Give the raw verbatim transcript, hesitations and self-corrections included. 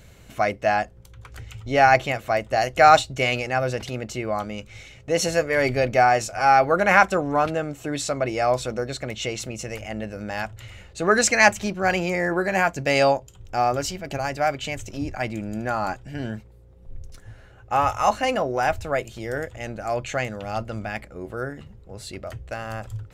Fight that. Yeah, I can't fight that. Gosh dang it. Now there's a team of two on me. This isn't very good, guys. Uh, we're going to have to run them through somebody else, or they're just going to chase me to the end of the map. So we're just going to have to keep running here. We're going to have to bail. Uh, let's see if I can. I, do I have a chance to eat? I do not. Hmm. Uh, I'll hang a left right here, and I'll try and rod them back over. We'll see about that.